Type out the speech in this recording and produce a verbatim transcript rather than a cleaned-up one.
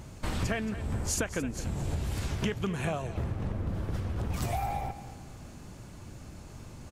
Ten seconds. Give them hell.